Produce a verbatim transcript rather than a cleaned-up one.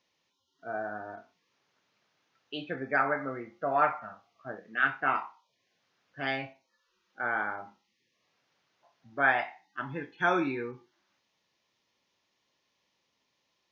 uh, each of the government stores called nonstop. Okay, uh, but I'm here to tell you